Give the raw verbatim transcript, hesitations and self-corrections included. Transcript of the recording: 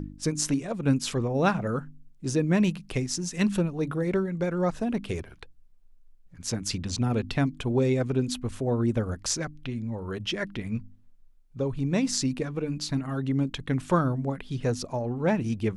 since the evidence for the latter is in many cases infinitely greater and better authenticated. And since he does not attempt to weigh evidence before either accepting or rejecting, though he may seek evidence and argument to confirm what he has already given